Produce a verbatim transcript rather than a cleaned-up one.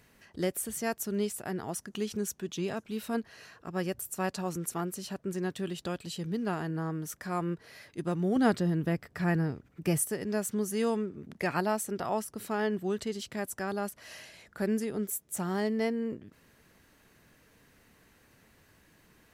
letztes Jahr zunächst ein ausgeglichenes Budget abliefern, aber jetzt zwanzig zwanzig hatten sie natürlich deutliche Mindereinnahmen. Es kamen über Monate hinweg keine Gäste in das Museum, Galas sind ausgefallen, Wohltätigkeitsgalas. Können Sie uns Zahlen nennen?